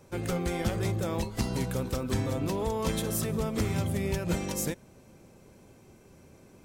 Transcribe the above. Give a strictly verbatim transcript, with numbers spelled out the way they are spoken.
Na caminhada então, e cantando na noite eu sigo a minha vida.